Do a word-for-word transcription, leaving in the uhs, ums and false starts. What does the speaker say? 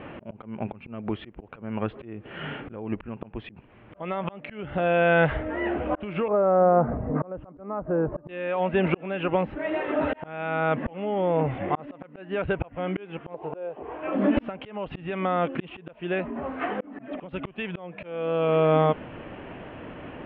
on, on continue à bosser pour quand même rester là-haut le plus longtemps possible. On a vaincu euh, toujours euh, dans le championnat, c'était onzième journée je pense. Euh, pour nous, ça fait plaisir, c'est pas un but, je pense que c'est cinquième ou sixième clean sheet d'affilée consécutif, donc euh,